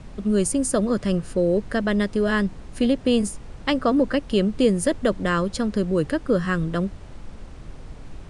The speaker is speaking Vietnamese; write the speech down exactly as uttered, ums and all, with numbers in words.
một người sinh sống ở thành phố Cabanatuan, Philippines. Anh có một cách kiếm tiền rất độc đáo trong thời buổi các cửa hàng đóng